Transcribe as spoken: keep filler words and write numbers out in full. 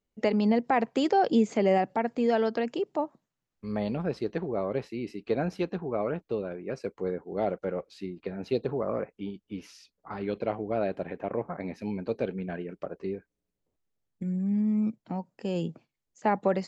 Termina el partido y se le da el partido al otro equipo. Menos de siete jugadores, sí. Si quedan siete jugadores, todavía se puede jugar. Pero si quedan siete jugadores y, y s- hay otra jugada de tarjeta roja, en ese momento terminaría el partido. Mm, ok. O sea, por eso